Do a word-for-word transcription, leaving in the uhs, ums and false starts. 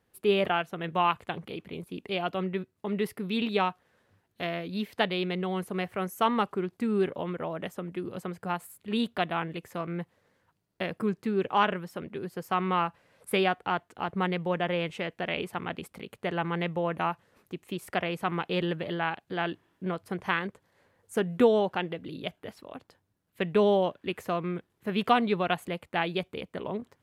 sterar som en baktanke i princip är att om du, om du skulle vilja äh, gifta dig med någon som är från samma kulturområde som du och som skulle ha likadan liksom, äh, kulturarv som du, så samma, säg att, att, att man är båda renskötare i samma distrikt eller man är båda typ fiskare i samma älv eller, eller något sånt här, så då kan det bli jättesvårt. För då liksom, för vi kan ju vara släkter jätte, jättelångt.